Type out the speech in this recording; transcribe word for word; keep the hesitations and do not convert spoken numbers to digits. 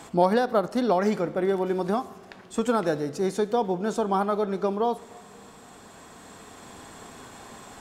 महिला प्रार्थी लड़ाई करेंगे बोली सूचना दी जाए। सहित भुवनेश्वर महानगर निगम